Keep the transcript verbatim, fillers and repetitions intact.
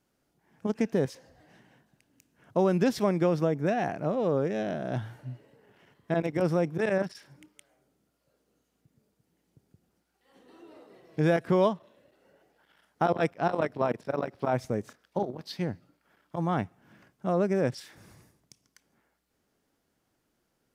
Look at this. Oh, and this one goes like that. Oh, yeah. And it goes like this. Is that cool? I like I like lights. I like flashlights. Oh, what's here? Oh, my. Oh, look at this.